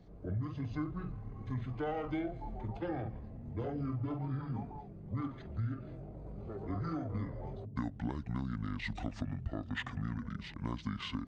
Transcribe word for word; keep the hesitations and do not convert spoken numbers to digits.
From Mississippi to Chicago to Compton. Now we in Beverly Hills. Rich, bitch. The hillbillies. They're black millionaires who come from impoverished communities, and as they say,